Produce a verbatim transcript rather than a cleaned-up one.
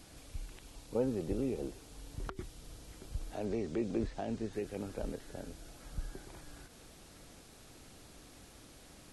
Very difficult. And these big, big scientists, they cannot understand.